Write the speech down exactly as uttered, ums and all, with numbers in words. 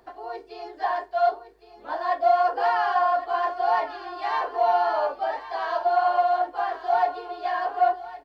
Пустим за стол молодого, посадим его под столом, посадим его.